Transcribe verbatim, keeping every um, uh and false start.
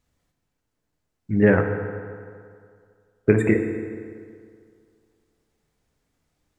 Ya, pero es que,